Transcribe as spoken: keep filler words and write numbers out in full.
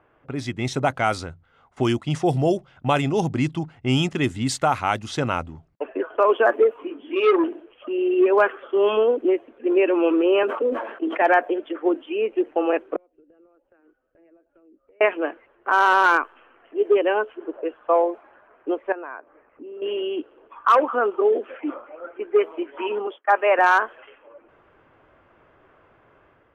presidência da Casa. Foi o que informou Marinor Brito em entrevista à Rádio Senado. O pessoal já decidiu que eu assumo, nesse primeiro momento, em caráter de rodízio, como é próprio da nossa relação interna, a liderança do pessoal no Senado. E ao Randolph, se decidirmos, caberá